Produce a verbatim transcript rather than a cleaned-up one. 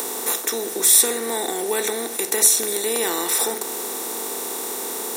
Tout ou seulement en wallon est assimilé à un franco.